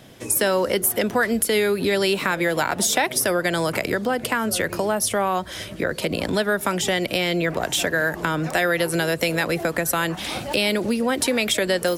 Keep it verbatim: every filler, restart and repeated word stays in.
So it's important to yearly have your labs checked. So we're going to look at your blood counts, your cholesterol, your kidney and liver function, and your blood sugar. Um, thyroid is another thing that we focus on. And we want to make sure that those